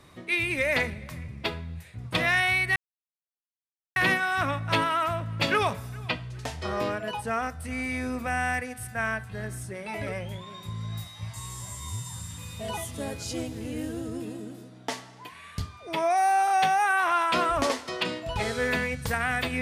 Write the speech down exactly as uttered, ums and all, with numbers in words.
Yeah. Yeah. Oh, oh. I wanna talk to you, but it's not the same as touching you. Whoa. Every time you